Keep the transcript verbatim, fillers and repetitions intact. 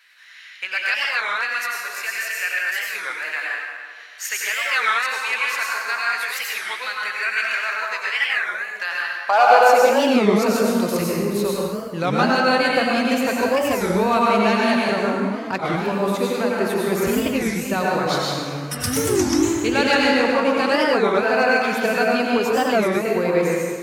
En la Cámara de Temas Comerciales y la Relación Bilateral, señaló que ambos gobiernos acordaron que sus equipos mantendrán el trabajo de manera conjunta para dar seguimiento a los asuntos en curso. La mandataria también destacó que saludó a Melania Trump, a quien conoció durante su reciente visita a Washington. El área metropolitana de Guadalajara registrará tiempo estable este jueves.